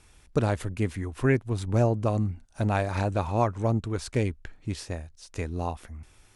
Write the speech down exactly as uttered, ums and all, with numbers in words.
"But I forgive you, for it was well done, and I had a hard run to escape," he said, still laughing.